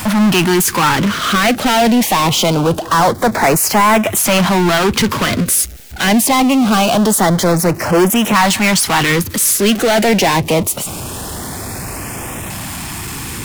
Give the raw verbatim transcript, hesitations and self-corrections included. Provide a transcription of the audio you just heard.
From Giggly Squad. High quality fashion without the price tag. Say hello to Quince. I'm snagging high-end essentials like cozy cashmere sweaters, sleek leather jackets,